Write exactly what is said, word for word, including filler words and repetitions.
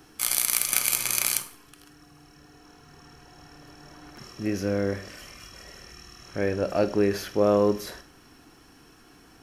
These are probably the ugliest welds